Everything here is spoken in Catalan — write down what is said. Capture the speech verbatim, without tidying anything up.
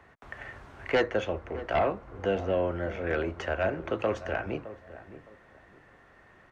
Aquest és el portal des d'on es realitzaran tots els tràmits.